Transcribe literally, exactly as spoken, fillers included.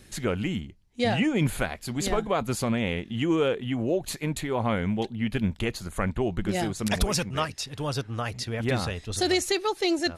To go, Lee. Yeah. You, in fact, we spoke yeah. about this on air. You were, you walked into your home. Well, you didn't get to the front door because yeah. there was something. It was at there. night. It was at night. We have yeah. to say it was. So there's night. several things that,